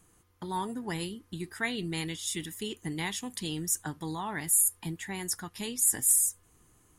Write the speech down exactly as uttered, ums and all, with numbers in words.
Along the way, Ukraine managed to defeat the national teams of Belarus and Transcaucasus.